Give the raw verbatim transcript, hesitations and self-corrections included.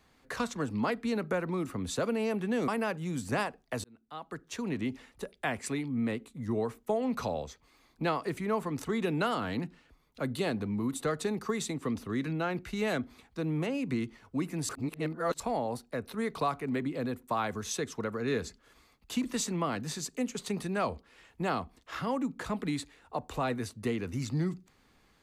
Customers might be in a better mood from seven A M to noon. Why not use that as an opportunity to actually make your phone calls? Now, if you know from three to nine, again, the mood starts increasing from three to nine P M, then maybe we can make our calls at three o'clock and maybe end at five or six, whatever it is. Keep this in mind. This is interesting to know. Now, how do companies apply this data, these new